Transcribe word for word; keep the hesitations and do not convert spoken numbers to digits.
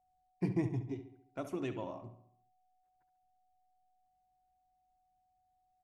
That's where they belong.